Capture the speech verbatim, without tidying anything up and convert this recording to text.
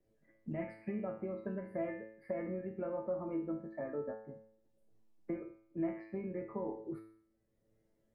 Next reel आती है, उसके अंदर सैड सैड म्यूजिक लगा होता है, हम एकदम से सैड हो जाते हैं। फिर नेक्स्ट रील देखो, उस